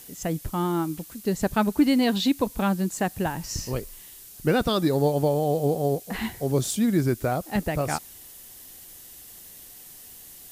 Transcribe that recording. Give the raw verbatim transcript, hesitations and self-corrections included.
ça y prend beaucoup de, ça prend beaucoup d'énergie pour prendre une, sa place. Oui. Mais là, attendez, on va, on va, on, on, on va suivre les étapes. Ah, d'accord. Parce...